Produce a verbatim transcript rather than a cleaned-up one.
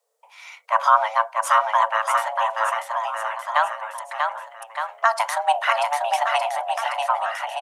กระเพาะเหมือนกับกระเพาะเหมือนกับแบบสเปนมาสเปนมาแล้วแล้วนอกจากเครื่องบินพาณิชย์มันมีเครื่องบินเครื่องบินพาณิชย์ของ